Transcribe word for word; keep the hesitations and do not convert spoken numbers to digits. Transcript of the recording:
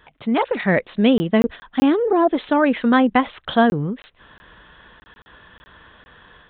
It never hurts me, though I am rather sorry for my best clothes.